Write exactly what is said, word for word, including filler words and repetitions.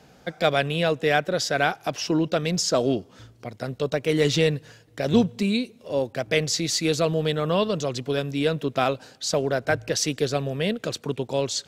que venir al teatre serà absolutament segur. Per tant, tota aquella gent que dubti o que pensi si és el moment o no, doncs els hi podem dir amb total seguretat que sí que és el moment, que els protocols